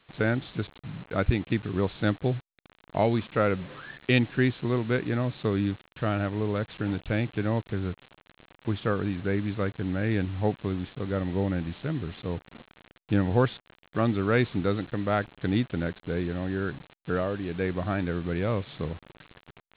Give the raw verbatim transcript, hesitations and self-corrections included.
sense. Just, I think, keep it real simple. Always try to increase a little bit, you know, so you try and have a little extra in the tank, you know, because if we start with these babies like in May, and hopefully we still got them going in December. So, you know, if a horse runs a race and doesn't come back and eat the next day, you know, you're you're already a day behind everybody else. So